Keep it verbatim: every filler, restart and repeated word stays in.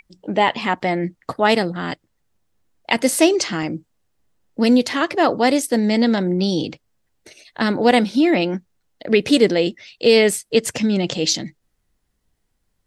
that happen quite a lot. At the same time, when you talk about what is the minimum need, um, what I'm hearing repeatedly is it's communication.